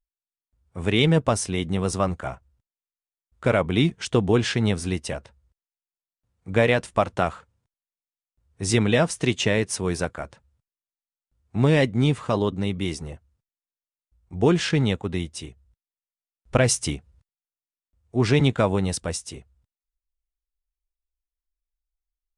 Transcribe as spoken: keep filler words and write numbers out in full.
Время последнего звонка. Корабли, что больше не взлетят. Горят в портах. Земля встречает свой закат. Мы одни в холодной бездне. Больше некуда идти. Прости. Уже никого не спасти.